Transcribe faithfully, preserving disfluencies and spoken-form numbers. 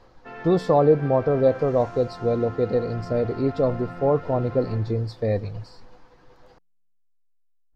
Two solid motor retro rockets were located inside each of the four conical engines' fairings.